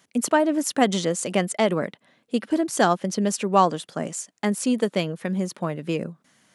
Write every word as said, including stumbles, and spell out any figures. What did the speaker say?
In spite of his prejudice against Edward, he could put himself into Mister Waller's place and see the thing from his point of view.